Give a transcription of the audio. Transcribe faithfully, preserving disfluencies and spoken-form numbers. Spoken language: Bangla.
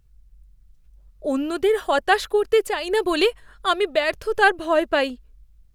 অন্যদের হতাশ করতে চাই না বলে আমি ব্যর্থতার ভয় পাই।